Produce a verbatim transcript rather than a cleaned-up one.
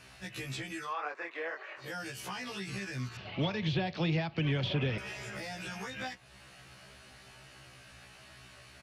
It continued on. I think Aaron, Aaron had finally hit him. What exactly happened yesterday? And uh, way back.